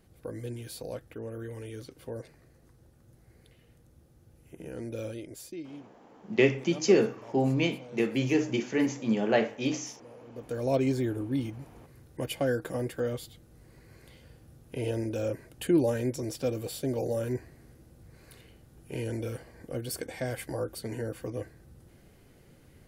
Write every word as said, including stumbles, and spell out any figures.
for a menu select or whatever you want to use it for. And uh, you can see the teacher who made the biggest difference in your life is, but they're a lot easier to read, much higher contrast, and uh, two lines instead of a single line. And uh, I've just got hash marks in here for the